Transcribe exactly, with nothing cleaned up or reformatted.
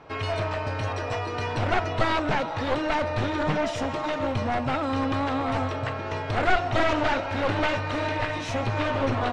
रब्बा लख लख शुक्र मनावा, रब्बा लख लख शुक्र